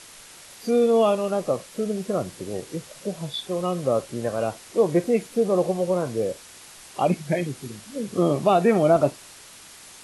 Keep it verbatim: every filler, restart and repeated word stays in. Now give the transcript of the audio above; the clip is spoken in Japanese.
普通のあの、なんか普通の店なんですけど、え、ここ発祥なんだって言いながら、でも別に普通のロコモコなんで、ありえないんですけど。うん、まあでもなんか、